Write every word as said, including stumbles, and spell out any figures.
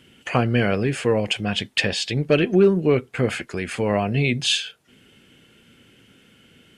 primarily for automatic testing, but it will work perfectly for our needs.